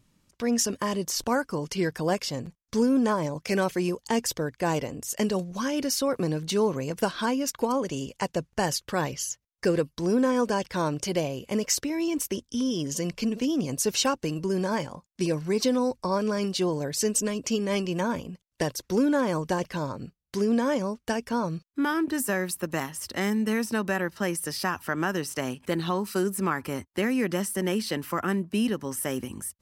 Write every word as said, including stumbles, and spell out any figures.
Bring some added sparkle to your collection. Blue Nile can offer you expert guidance and a wide assortment of jewelry of the highest quality at the best price. Go to Blue Nile dot com today and experience the ease and convenience of shopping Blue Nile, the original online jeweler since nineteen ninety-nine. That's Blue Nile dot com. Blue Nile dot com. Mom deserves the best, and there's no better place to shop for Mother's Day than Whole Foods Market. They're your destination for unbeatable savings.